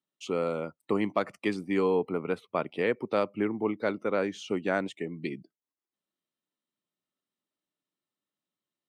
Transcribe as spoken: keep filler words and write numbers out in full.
το impact και στις δύο πλευρές του παρκέ, που τα πλήρουν πολύ καλύτερα ίσως ο Γιάννης και ο Embiid.